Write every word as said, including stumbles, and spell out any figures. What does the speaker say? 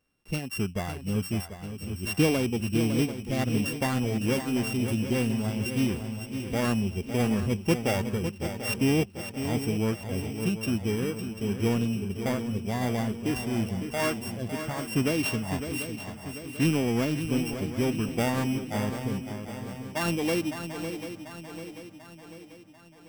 cancer diagnosis, and was still able to do Luke Academy's final regular season game last year. Barham was a former head football coach at the school, also worked as a teacher there before joining the Department of Wildlife, Fisheries, and Parks as a conservation officer. Funeral arrangements for Gilbert Barham are complete. Find the lady.